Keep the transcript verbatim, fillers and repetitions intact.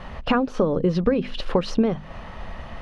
Counsel is briefed for Smith.